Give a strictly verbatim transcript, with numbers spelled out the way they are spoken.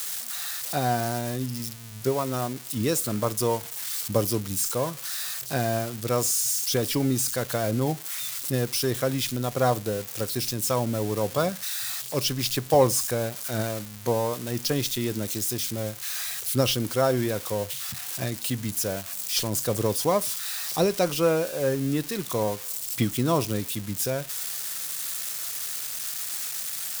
była nam i jest nam bardzo, bardzo blisko. Wraz z przyjaciółmi z K K N-u przejechaliśmy naprawdę praktycznie całą Europę. Oczywiście Polskę, bo najczęściej jednak jesteśmy w naszym kraju jako kibice Śląska Wrocław, ale także nie tylko piłki nożnej kibice.